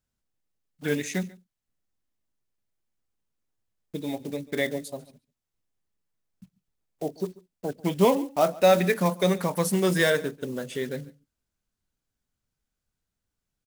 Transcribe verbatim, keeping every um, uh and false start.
Dönüşüm. Okudum okudum. Dragon Santos. Oku, okudum. Hatta bir de Kafka'nın kafasını da ziyaret ettim ben şeyde.